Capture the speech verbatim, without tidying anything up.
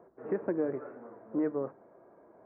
Честно говорить, не было.